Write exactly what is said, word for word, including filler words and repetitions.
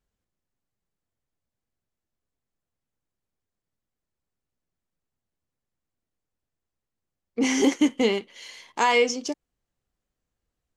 Aí a gente